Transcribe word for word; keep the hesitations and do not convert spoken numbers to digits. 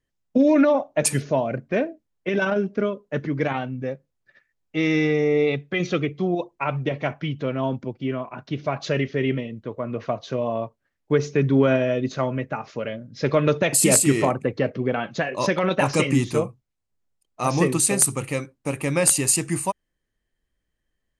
Uno è più forte e l'altro è più grande. E penso che tu abbia capito, no, un pochino a chi faccia riferimento quando faccio queste due, diciamo, metafore. Secondo te chi Sì, è più sì, forte e chi è più grande? Cioè, ho, secondo te ha ho senso? capito. Ha Ha molto senso senso? perché, perché Messi è sia più forte